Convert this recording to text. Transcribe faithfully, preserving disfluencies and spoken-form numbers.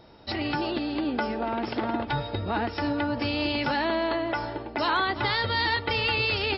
Srinivas Vasudev Vasava